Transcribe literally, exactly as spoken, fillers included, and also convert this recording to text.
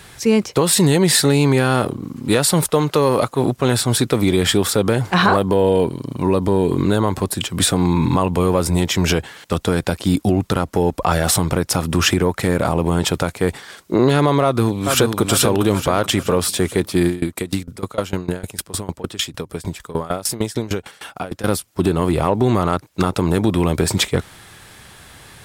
chcieť? To si nemyslím, ja, ja som v tomto, ako úplne som si to vyriešil v sebe, lebo, lebo nemám pocit, že by som mal bojovať s niečím, že toto je taký ultrapop a ja som predsa v duši rocker alebo niečo také. Ja mám rád všetko, čo sa ľuďom páči, proste, keď, keď ich dokážem nejakým spôsobom potešiť tou pesničkou. A ja si myslím, že aj teraz bude nový album a na, na tom nebudú len pesničky